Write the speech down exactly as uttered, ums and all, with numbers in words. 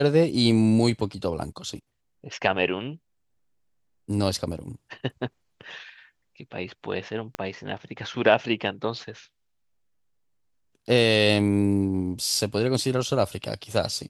verde y muy poquito blanco, sí. ¿Es Camerún? No es Camerún. ¿Qué país puede ser? Un país en África. Suráfrica, entonces. Em, ¿se podría considerar Sudáfrica? Quizás, sí.